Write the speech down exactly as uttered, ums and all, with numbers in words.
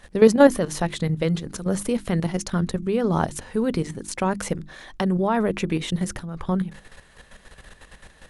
There is no satisfaction in vengeance unless the offender has time to realise who it is that strikes him and why retribution has come upon him.